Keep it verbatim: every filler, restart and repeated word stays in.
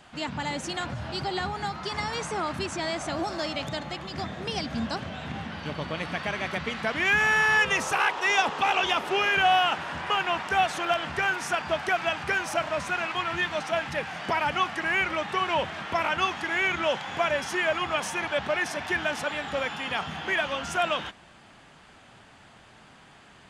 Díaz Palavecino, y con la uno, quien a veces oficia de segundo director técnico, Miguel Pinto. Ojo con esta carga que pinta bien. Isaac Díaz, palo y afuera. Manotazo, le alcanza a tocar, le alcanza a rozar el mono Diego Sánchez. Para no creerlo, Toro, para no creerlo. Parecía el uno a cero, me parece que el lanzamiento de esquina. Mira Gonzalo.